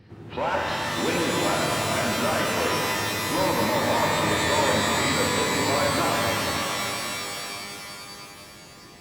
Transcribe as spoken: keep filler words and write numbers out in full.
Flaps, wing flaps, and side plates. Slow the Mohawks to a soaring speed of fifty-five knots.